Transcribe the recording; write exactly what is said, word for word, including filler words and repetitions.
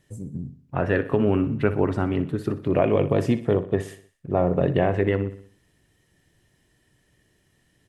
hacer como un reforzamiento estructural o algo así, pero pues la verdad ya sería muy...